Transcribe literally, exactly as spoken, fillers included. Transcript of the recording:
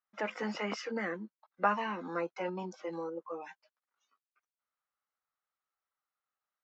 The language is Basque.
etortzen zaizunean, bada maitemintze moduko bat.